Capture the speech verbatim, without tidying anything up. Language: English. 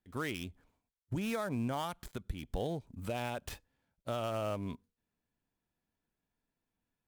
agree, we are not the people that um,